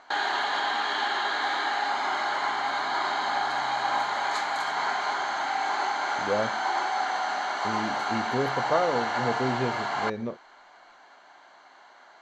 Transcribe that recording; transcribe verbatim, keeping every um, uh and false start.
Ya. Y, y tú, papá, o como tú dices, eh, no,